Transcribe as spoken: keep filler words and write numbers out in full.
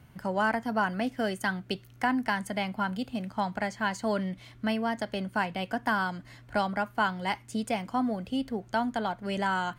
เขาว่ารัฐบาลไม่เคยสั่งปิดกั้นการแสดงความคิดเห็นของประชาชนไม่ว่าจะเป็นฝ่ายใดก็ตามพร้อมรับฟังและชี้แจงข้อมูลที่ถูกต้องตลอดเวลา